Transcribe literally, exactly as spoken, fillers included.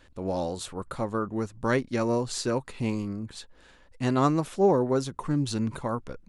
The walls were covered with bright yellow silk hangings, and on the floor was a crimson carpet.